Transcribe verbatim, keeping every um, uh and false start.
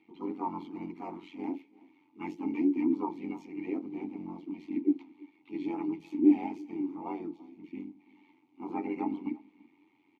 o litoral nosso grande carro-chefe, mas também temos a usina Segredo dentro do nosso município, que gera muito I C M S, tem royalties, enfim, nós agregamos muito.